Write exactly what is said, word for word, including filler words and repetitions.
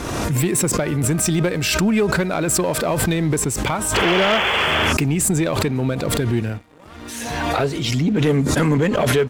Wie ist das bei Ihnen? Sind Sie lieber im Studio, können alles so oft aufnehmen, bis es passt, oder genießen Sie auch den Moment auf der Bühne? Also ich liebe den Moment auf der